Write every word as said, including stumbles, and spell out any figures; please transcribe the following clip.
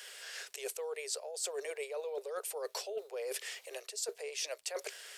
The authorities also renewed a yellow alert for a cold wave in anticipation of temperatures